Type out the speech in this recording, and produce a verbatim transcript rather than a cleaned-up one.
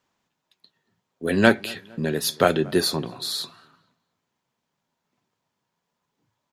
Wenlock ne laisse pas de descendance.